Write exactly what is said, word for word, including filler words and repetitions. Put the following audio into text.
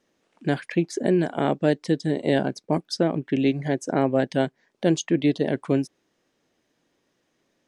Nach Kriegsende arbeitete er als Boxer und Gelegenheitsarbeiter, dann studierte er Kunst.